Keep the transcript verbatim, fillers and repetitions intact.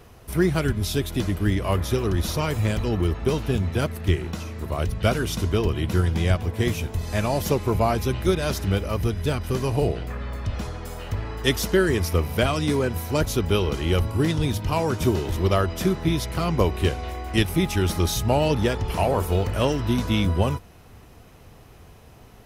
three hundred sixty degree auxiliary side handle with built-in depth gauge provides better stability during the application and also provides a good estimate of the depth of the hole. Experience the value and flexibility of Greenlee's power tools with our two-piece combo kit. It features the small yet powerful L D D one